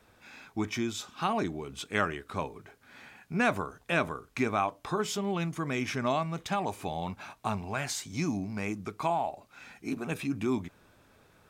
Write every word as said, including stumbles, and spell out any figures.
which is Hollywood's area code. Never, ever give out personal information on the telephone unless you made the call, even if you do.